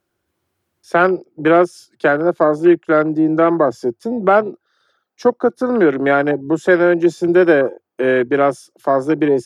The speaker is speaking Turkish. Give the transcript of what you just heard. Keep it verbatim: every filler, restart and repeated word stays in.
Sen biraz kendine fazla yüklendiğinden bahsettin. Ben çok katılmıyorum. Yani, bu sene öncesinde de, eee, biraz fazla bir es